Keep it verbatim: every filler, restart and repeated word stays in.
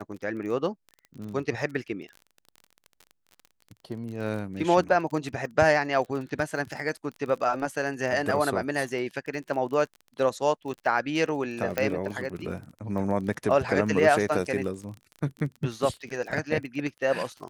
كنت علمي رياضه، مم. كنت بحب الكيمياء. الكيمياء في ماشي مواد بقى معاك. ما كنتش بحبها يعني، او كنت مثلا في حاجات كنت ببقى مثلا زهقان او انا بعملها، الدراسات، زي فاكر انت موضوع الدراسات والتعبير والفاهم تعبير انت أعوذ الحاجات دي. بالله، كنا بنقعد اه نكتب الحاجات كلام اللي هي ملوش أي اصلا تلاتين كانت لازمة. بالظبط كده، الحاجات اللي هي بتجيب اكتئاب اصلا.